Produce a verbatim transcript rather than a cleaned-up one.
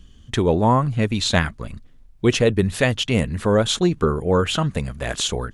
to a long, heavy sapling, which had been fetched in for a sleeper or something of that sort.